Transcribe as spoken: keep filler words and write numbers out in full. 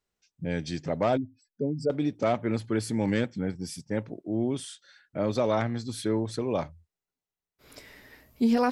né, de trabalho, então desabilitar, pelo menos por esse momento, né, nesse tempo, os, uh, os alarmes do seu celular. Em relação